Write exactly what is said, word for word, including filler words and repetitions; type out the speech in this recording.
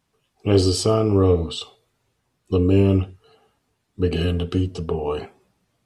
As the sun rose, the men began to beat the boy.